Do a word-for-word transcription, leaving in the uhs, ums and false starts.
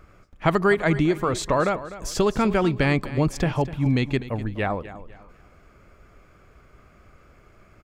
Have a great idea for a startup? Silicon Valley Bank wants to help you make it a reality.